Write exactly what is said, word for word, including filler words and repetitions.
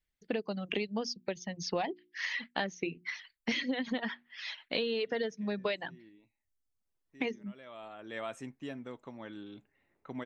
pero con un ritmo súper sensual, así. Y- pero es muy buena. Sí, sí, sí, Es, uno le va, le va sintiendo como el, como